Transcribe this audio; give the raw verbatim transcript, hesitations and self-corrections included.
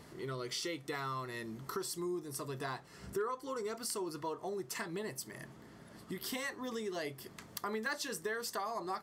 you know, like Shakedown and Chris Smooth and stuff like that, they're uploading episodes about only ten minutes, man. You can't really, like, I mean, that's just their style. I'm not